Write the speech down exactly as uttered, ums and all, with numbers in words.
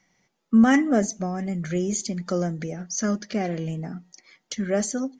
Munn was born and raised in Columbia, South Carolina, to Russell